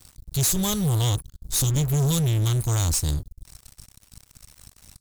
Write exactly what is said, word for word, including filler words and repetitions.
কিছুমান মলত ছবি গৃহ নিৰ্মাণ কৰা আছে।